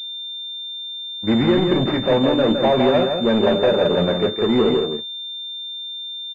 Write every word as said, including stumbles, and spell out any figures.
Vivien principalment a Itàlia i Anglaterra durant aquest període.